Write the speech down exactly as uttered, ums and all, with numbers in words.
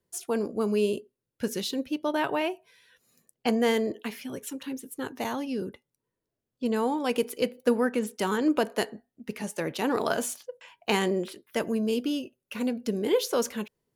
when when we position people that way. And then I feel like sometimes it's not valued. You know, like it's it the work is done, but that because they're a generalist, and that we maybe kind of diminish those contributions.